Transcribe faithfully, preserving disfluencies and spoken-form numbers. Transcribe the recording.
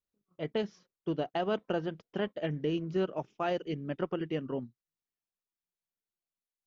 It is to the ever-present threat and danger of fire in metropolitan Rome.